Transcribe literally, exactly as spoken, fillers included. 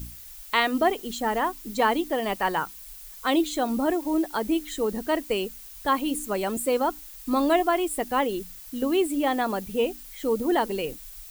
ॲम्बर इशारा जारी करण्यात आला आणि शंभरहून अधिक शोधकर्ते, काही स्वयंसेवक मंगळवारी सकाळी लुईझियानामध्ये शोधू लागले.